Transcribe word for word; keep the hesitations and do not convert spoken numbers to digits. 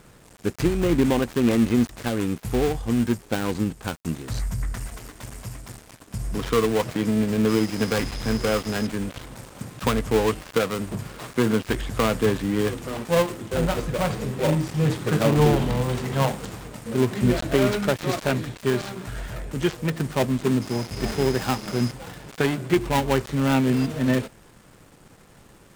The team may be monitoring engines carrying four hundred thousand passengers. We're sort of watching in the region of eight to ten thousand engines, twenty-four seven, three hundred sixty-five days a year. Well, and that's the question, is this pretty normal or is it not? We're looking at speeds, pressures, temperatures. We're just nipping problems in the bud before they happen. So people aren't waiting around in, in a